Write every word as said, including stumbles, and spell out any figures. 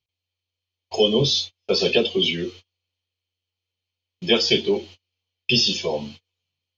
Cronos, face à quatre yeux. Derceto, pisciforme.